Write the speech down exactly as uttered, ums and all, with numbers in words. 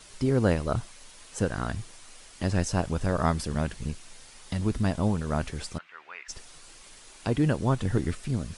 "Dear Layla," said I, as I sat with her arms around me, and with my own around her slender waist, "I do not want to hurt your feelings,